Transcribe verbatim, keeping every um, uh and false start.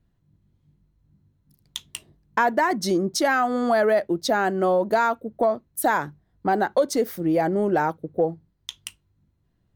Ada ji ncheanwụ nwere ụcha anọ gaa akwụkwọ taa mana o chefuru ya n'ụlọ akwụkwọ.